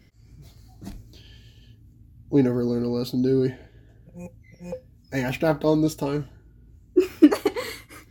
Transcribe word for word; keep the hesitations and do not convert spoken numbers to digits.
We never learn a lesson, do we? Hey, I strapped on this time.